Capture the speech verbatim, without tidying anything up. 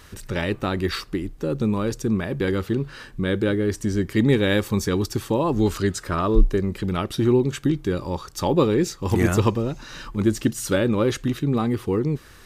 Drei Tage später der neueste Mayberger-Film. Mayberger ist diese Krimireihe von Servus T V, wo Fritz Karl den Kriminalpsychologen spielt, der auch Zauberer ist, Hobby-Zauberer. Ja. Und jetzt gibt es zwei neue Spielfilmlange Folgen.